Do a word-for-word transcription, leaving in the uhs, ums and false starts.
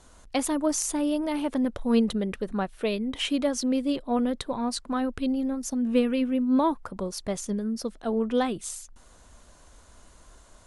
As I was saying, I have an appointment with my friend. She does me the honor to ask my opinion on some very remarkable specimens of old lace.